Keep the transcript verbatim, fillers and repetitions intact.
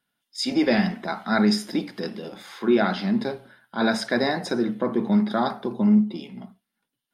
Si diventa unrestricted free agent alla scadenza del proprio contratto con un team.